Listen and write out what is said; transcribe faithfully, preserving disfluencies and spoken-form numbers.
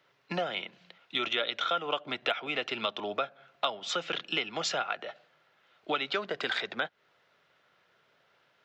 تسعة. يرجى إدخال رقم التحويلة المطلوبة أو صفر للمساعدة. ولجودة الخدمة